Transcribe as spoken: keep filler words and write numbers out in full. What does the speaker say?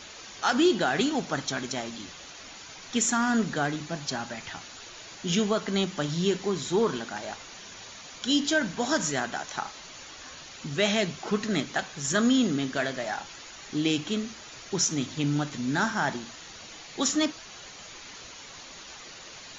अभी गाड़ी ऊपर चढ़ जाएगी। किसान गाड़ी पर जा बैठा। युवक ने पहिए को जोर लगाया। कीचड़ बहुत ज्यादा था। वह घुटने तक जमीन में गड़ गया, लेकिन उसने हिम्मत न हारी। उसने